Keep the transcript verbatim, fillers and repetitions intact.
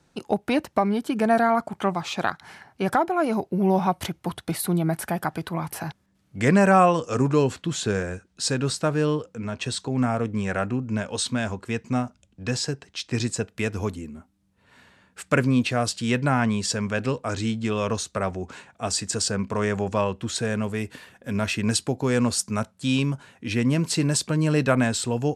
I opět paměti generála Kutlwaschera. Jaká byla jeho úloha při podpisu německé kapitulace? Generál Rudolf Tusse se dostavil na Českou národní radu dne osmého května deset čtyřicet pět hodin. V první části jednání jsem vedl a řídil rozpravu a sice jsem projevoval Tussénovi naši nespokojenost nad tím, že Němci nesplnili dané slovo